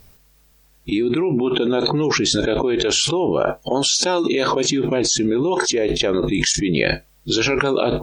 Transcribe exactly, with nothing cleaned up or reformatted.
И вдруг, будто наткнувшись на какое-то слово, он встал и, охватив пальцами локти, оттянутые к спине, зашагал от